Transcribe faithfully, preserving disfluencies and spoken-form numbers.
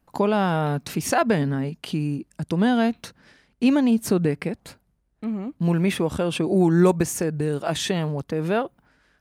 כל התפיסה בעיניי, כי את אומרת, אם אני צודקת, mm-hmm. מול מישהו אחר שהוא לא בסדר, אשם, whatever,